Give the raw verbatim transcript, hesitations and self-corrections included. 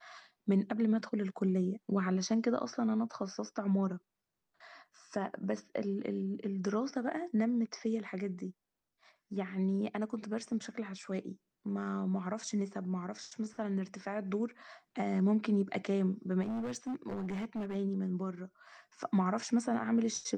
من قبل ما ادخل الكلية، وعلشان كده اصلا انا اتخصصت عمارة. فبس ال ال الدراسة بقى نمت فيا الحاجات دي. يعني انا كنت برسم بشكل عشوائي، ما معرفش نسب، معرفش مثلا ارتفاع الدور آه ممكن يبقى كام، بما اني برسم واجهات مباني من بره. فمعرفش مثلا اعمل